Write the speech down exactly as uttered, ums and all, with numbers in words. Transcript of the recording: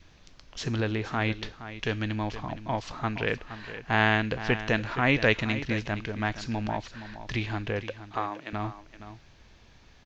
Similarly, height to a minimum of, of one hundred, and width and height I can increase them to a maximum of three hundred, um, you know